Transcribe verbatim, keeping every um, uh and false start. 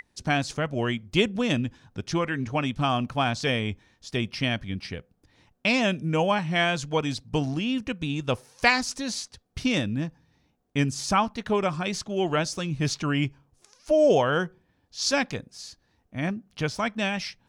this past February, did win the two hundred twenty pound Class A state championship. And Noah has what is believed to be the fastest pin in South Dakota high school wrestling history, four seconds. And just like Nash,